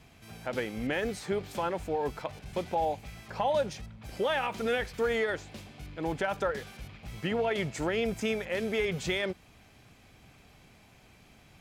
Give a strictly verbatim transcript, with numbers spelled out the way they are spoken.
have a men's hoops Final Four co- football college playoff in the next three years. And we'll draft our B Y U Dream Team N B A Jam